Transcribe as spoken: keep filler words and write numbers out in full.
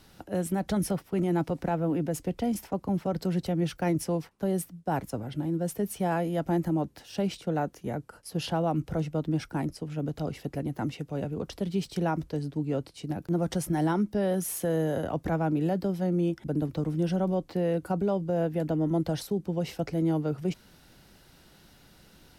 znacząco wpłynie na poprawę i bezpieczeństwo komfortu życia mieszkańców. To jest bardzo ważna inwestycja. Ja pamiętam od sześciu lat, jak słyszałam prośbę od mieszkańców, żeby to oświetlenie tam się pojawiło. czterdzieści lamp to jest długi odcinek. Nowoczesne lampy z oprawami ledowymi. Będą to również roboty kablowe, wiadomo, montaż słupów oświetleniowych, wyjście